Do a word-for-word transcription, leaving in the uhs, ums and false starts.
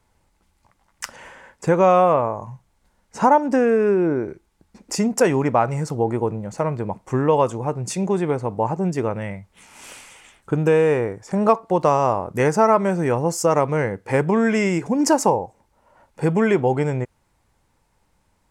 제가 사람들 진짜 요리 많이 해서 먹이거든요. 사람들 막 불러가지고 하든 친구 집에서 뭐 하든지 간에. 근데 생각보다 네 사람에서 여섯 사람을 배불리 혼자서 배불리 먹이는 일